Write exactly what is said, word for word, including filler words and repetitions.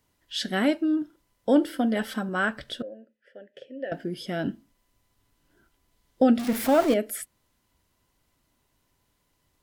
Schreiben und von der Vermarktung von Kinderbüchern. Und bevor wir jetzt